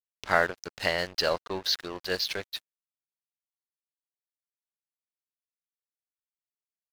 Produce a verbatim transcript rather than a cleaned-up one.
part of the Penn-Delco School District.